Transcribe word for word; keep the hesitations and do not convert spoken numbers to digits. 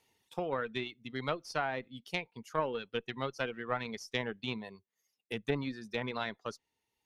Tor, the, the remote side, you can't control it, but the remote side, if you're running a standard daemon, it then uses Dandelion plus